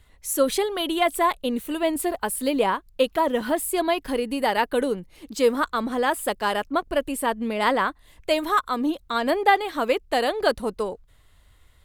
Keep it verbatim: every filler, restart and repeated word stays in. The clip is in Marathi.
सोशल मीडियाचा इन्फ्लुएन्सर असलेल्या एका रहस्यमय खरेदीदाराकडून जेव्हा आम्हाला सकारात्मक प्रतिसाद मिळाला तेव्हा आम्ही आनंदाने हवेत तरंगत होतो.